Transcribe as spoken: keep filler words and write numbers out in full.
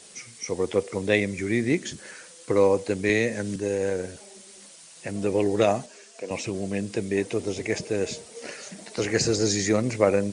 sobretot, com dèiem, jurídics, però també hem de, hem de valorar que en el seu moment també totes aquestes, totes aquestes decisions varen